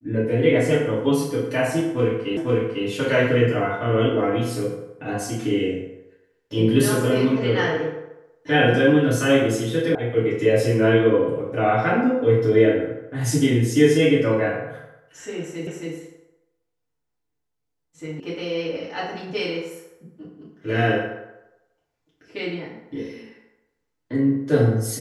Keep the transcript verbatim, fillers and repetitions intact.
Lo tendría que hacer a propósito casi porque, porque yo cada vez que voy a trabajar o algo aviso. Así que incluso No todo el se entre mundo, nadie. claro, todo el mundo sabe que si yo tengo es porque estoy haciendo algo o trabajando o estudiando. Así que sí o sí hay que tocar. Sí, sí, sí, sí, sí. Que te atrincheres. Claro. Genial. Bien. Entonces,